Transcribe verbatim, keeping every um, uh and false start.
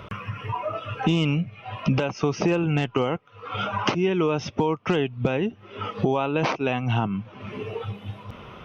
In "The Social Network", Thiel was portrayed by Wallace Langham.